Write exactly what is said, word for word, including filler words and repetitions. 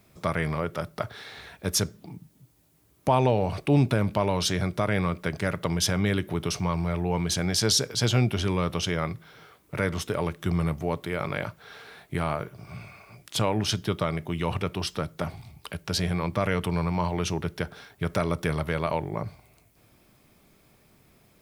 tarinoita, että, että se palo, tunteen palo siihen tarinoiden kertomiseen ja mielikuvitusmaailmojen luomiseen, niin se, se, se syntyi silloin jo tosiaan reilusti alle kymmenvuotiaana ja, ja se on ollut sitten jotain niin kuin johdatusta, että, että siihen on tarjoutunut ne mahdollisuudet ja, ja tällä tiellä vielä ollaan.